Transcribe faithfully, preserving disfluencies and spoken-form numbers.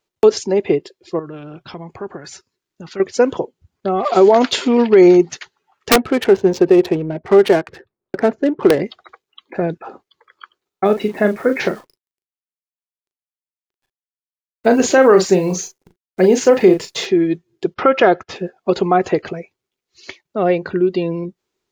code snippet for the common purpose. Now, for example, now I want to read temperature sensor data in my project. I can simply type L T temperature. And several things are inserted to the project automatically, uh, including